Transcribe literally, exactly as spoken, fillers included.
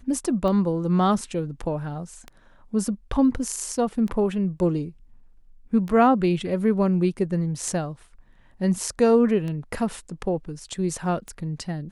Mister Bumble, the master of the poorhouse, was a pompous, self-important bully who browbeat everyone weaker than himself and scolded and cuffed the paupers to his heart's content.